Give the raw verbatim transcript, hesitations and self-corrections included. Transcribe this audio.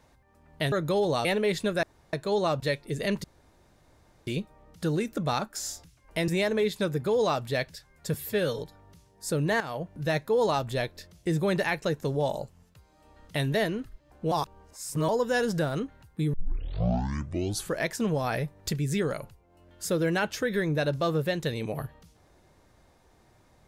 and for a goal object, the animation of that goal object is empty. Delete the box, and the animation of the goal object to filled. So now, that goal object is going to act like the wall. And then, once all of that is done, we variables for X and Y to be zero. So they're not triggering that above event anymore.